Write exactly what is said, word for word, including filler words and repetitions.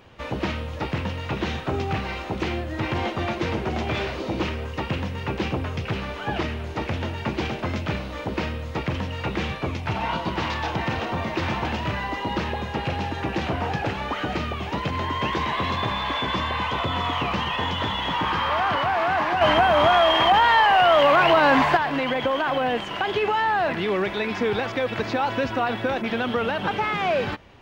That was Funky Worm. And you were wriggling too. Let's go for the charts this time, thirty to number eleven. Okay.